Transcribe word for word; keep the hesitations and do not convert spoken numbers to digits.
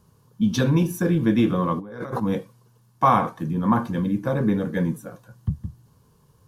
I giannizzeri vedevano la guerra come parte di una macchina militare ben organizzata.